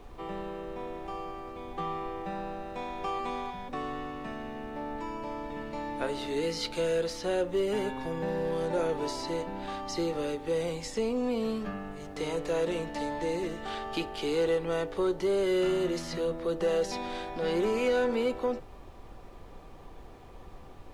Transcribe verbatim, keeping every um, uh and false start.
Às vezes quero saber como anda você, se vai bem sem mim, e tentar entender que querer não é poder, e se eu pudesse não iria me contar.